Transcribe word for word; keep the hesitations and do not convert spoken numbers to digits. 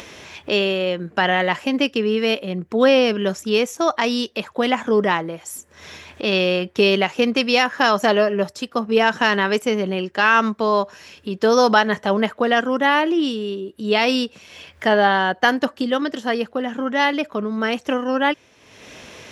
Eh, para la gente que vive en pueblos y eso, hay escuelas rurales. Eh, que la gente viaja, o sea, lo, los chicos viajan a veces en el campo y todo, van hasta una escuela rural y, y hay cada tantos kilómetros hay escuelas rurales con un maestro rural.